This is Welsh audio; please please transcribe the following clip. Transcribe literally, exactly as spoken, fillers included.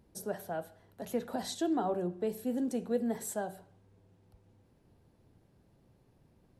diwethaf, felly'r cwestiwn mawr yw beth fydd yn digwydd nesaf.